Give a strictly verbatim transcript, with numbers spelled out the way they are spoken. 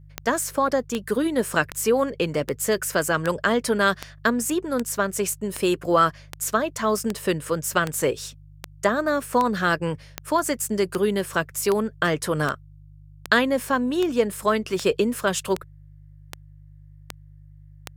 Das fordert die Grüne Fraktion in der Bezirksversammlung Altona am siebenundzwanzigsten Februar zweitausendfünfundzwanzig. Dana Vornhagen, Vorsitzende Grüne Fraktion Altona. Eine familienfreundliche Infrastruktur